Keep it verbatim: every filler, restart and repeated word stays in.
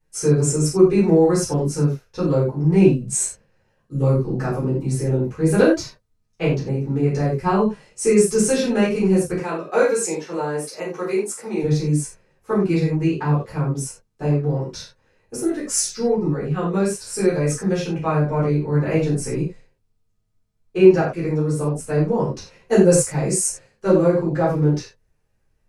Services would be more responsive to local needs. Local Government New Zealand President and Dunedin Mayor Dave Cull says decision-making has become over-centralised and prevents communities from getting the outcomes they want. Isn't it extraordinary how most surveys commissioned by a body or an agency end up getting the results they want? In this case, the local government